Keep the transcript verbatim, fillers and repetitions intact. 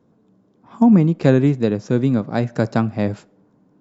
how many calories does a serving of Ice Kachang have